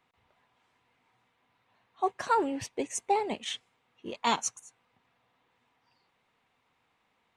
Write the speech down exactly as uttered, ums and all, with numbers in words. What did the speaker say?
"How come you speak Spanish?" he asked.